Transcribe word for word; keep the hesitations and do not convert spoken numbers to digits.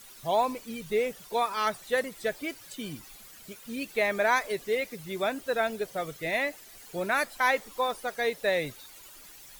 हम ई देखि कऽ आश्चर्यचकित छी कि ई कैमरा एतेक जीवंत रंग सभकेँ कोना छापि कऽ सकैत अछि।